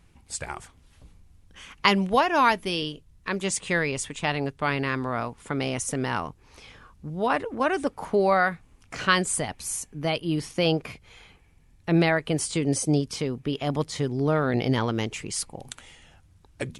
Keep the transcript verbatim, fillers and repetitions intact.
staff. And what are the, I'm just curious, we're chatting with Brian Amaro from A S M L. What what are the core concepts that you think American students need to be able to learn in elementary school?